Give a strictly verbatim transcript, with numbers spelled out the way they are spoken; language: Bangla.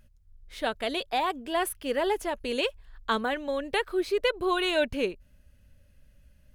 সকালে এক গ্লাস কেরালা চা পেলে আমার মনটা খুশিতে ভরে ওঠে।